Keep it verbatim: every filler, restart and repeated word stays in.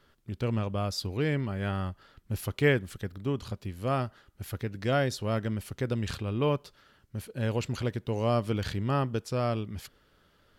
יותר מארבעה עשורים, היה מפקד, מפקד גדוד, חטיבה, מפקד גייס, הוא היה גם מפקד המכללות, ראש מחלקת הוראה ולחימה בצה"ל.